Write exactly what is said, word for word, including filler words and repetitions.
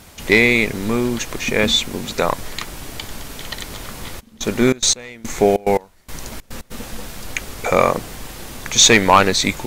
stay and moves, push S, moves down. So do the same for uh, just say minus equal